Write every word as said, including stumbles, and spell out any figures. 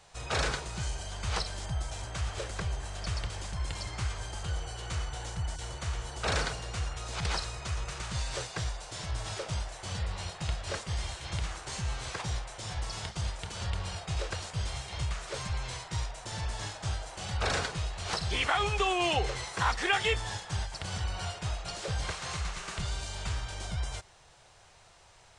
リバウンドを桜木。